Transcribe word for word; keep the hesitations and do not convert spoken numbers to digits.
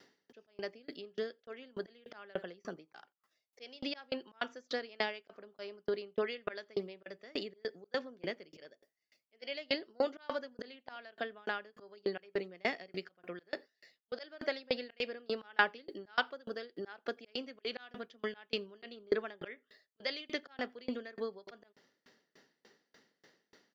சுற்றுப்பயணத்தில் இன்று தொழில் முதலீட்டாளர்களை சந்தித்தார். தென்னிந்தியாவின் மான்செஸ்டர் என அழைக்கப்படும் கோயம்புத்தூரின் தொழில் வளத்தை மேம்படுத்த இது உதவும் என தெரிகிறது. இந்த நிலையில் மூன்றாவது முதலீட்டாளர்கள் மாநாடு கோவையில் நடைபெறும் என அறிவிக்கப்பட்டுள்ளது. முதல்வர் தலைமையில் நடைபெறும் இம்மாநாட்டில் நாற்பது முதல் நாற்பத்தி ஐந்து வெளிநாடு மற்றும் உள்நாட்டின் முன்னணி நிறுவனங்கள் முதலீட்டுக்கான புரிந்துணர்வு ஒப்பந்தங்கள்